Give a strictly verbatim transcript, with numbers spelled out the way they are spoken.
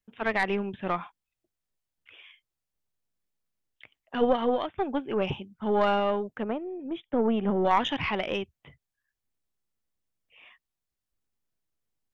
اتفرج عليهم بصراحة. هو هو اصلا جزء واحد هو، وكمان مش طويل، هو عشر حلقات.